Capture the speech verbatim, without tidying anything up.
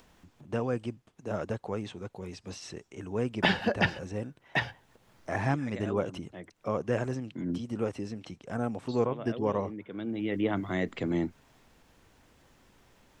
ده واجب، ده ده كويس وده كويس، بس الواجب بتاع الاذان اهم حاجة أولى من دلوقتي. حاجة. اه ده لازم، مم. دي دلوقتي لازم تيجي، انا المفروض الصلاة اردد أولى وراه. لأن كمان هي ليها ميعاد كمان.